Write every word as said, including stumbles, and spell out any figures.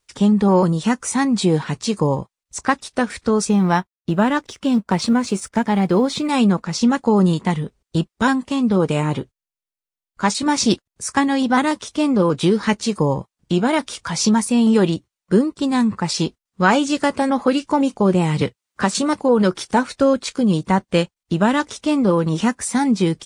県道にひゃくさんじゅうはちごう、須賀北不等線は、茨城県鹿嶋市須賀から同市内の鹿島港に至る一般県道である。鹿島市、須賀の茨城県道じゅうはちごう、茨城鹿島線より、分岐南下し、Y 字型の掘り込み港である、鹿島港の北不等地区に至って、茨城県道にひゃくさんじゅうき